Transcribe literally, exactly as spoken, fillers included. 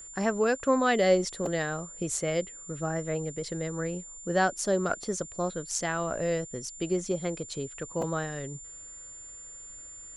"I have worked all my days till now," he said, reviving a bitter memory, "without so much as a plot of sour earth as big as your handkerchief to call my own."